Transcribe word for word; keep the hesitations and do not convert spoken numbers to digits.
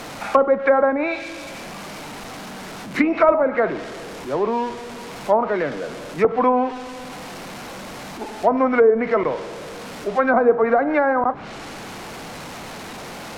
పెట్టాడని ఫింకాలు పలికాడు ఎవరు? పవన్ కళ్యాణ్ గారు. ఎప్పుడు? పంతొమ్మిదిలో ఎన్నికల్లో ఉపన్యాసం చెప్పారు, ఇది అన్యాయం.